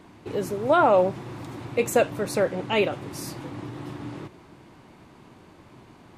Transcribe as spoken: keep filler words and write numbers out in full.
is low, except for certain items.